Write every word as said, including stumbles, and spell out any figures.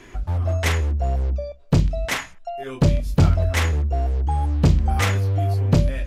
L beats dot com. The hottest beats on the net.